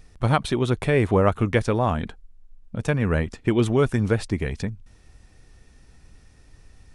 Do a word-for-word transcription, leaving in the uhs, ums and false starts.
Perhaps it was a cave where I could get a light. At any rate, it was worth investigating.